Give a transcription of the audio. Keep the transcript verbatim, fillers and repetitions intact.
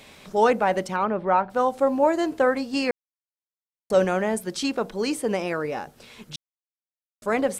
Employed by the town of Rockville for more than thirty years, also known as the chief of police in the area. A friend of